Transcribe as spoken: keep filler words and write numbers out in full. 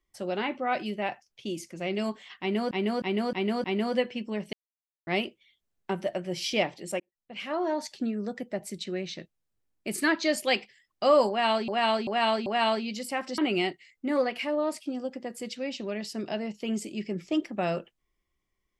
So when I brought you that piece, because I know, I know, I know, I know, I know, I know that people are thinking, right, of the of the shift. It's like, but how else can you look at that situation? It's not just like, oh, well, well, well, well, you just have to stunning it. No, like, how else can you look at that situation? What are some other things that you can think about